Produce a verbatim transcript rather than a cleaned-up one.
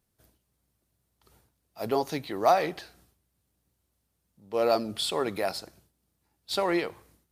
I don't think you're right, but I'm sort of guessing. So are you.